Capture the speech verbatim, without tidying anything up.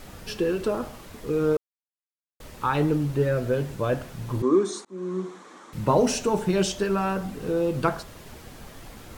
Angestellter, äh, einem der weltweit größten Baustoffhersteller, äh, D A X